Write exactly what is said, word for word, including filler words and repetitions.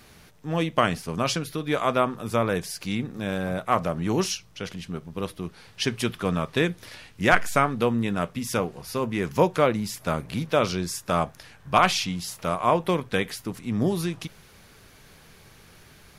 Moi Państwo, w naszym studiu Adam Zalewski. Adam już, przeszliśmy po prostu szybciutko na ty. Jak sam do mnie napisał o sobie, wokalista, gitarzysta, basista, autor tekstów i muzyki.